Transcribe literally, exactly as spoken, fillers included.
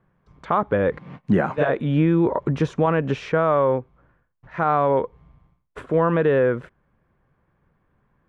topic. Yeah. That you just wanted to show how formative